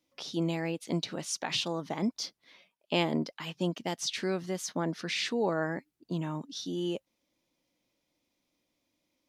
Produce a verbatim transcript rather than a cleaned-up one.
he narrates into a special event. And I think that's true of this one for sure. You know, he